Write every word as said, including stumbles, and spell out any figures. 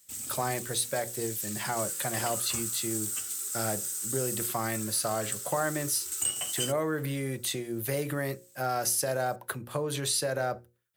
client perspective and how it kind of helps you to uh, really define massage requirements, to an overview, to vagrant uh, setup, composer setup,